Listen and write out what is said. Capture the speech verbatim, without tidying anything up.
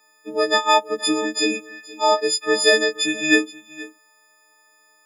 When the opportunity is presented to you,